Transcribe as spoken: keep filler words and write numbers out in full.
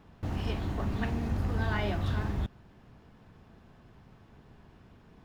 เหตุผลมันคืออะไรเหรอคะ